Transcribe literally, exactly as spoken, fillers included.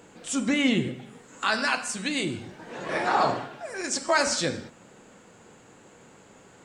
To be or not to be? You know, it's a question.